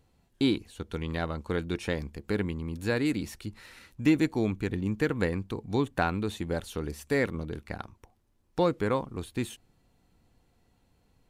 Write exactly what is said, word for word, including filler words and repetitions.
e, sottolineava ancora il docente, per minimizzare i rischi, deve compiere l'intervento voltandosi verso l'esterno del campo. Poi però lo stesso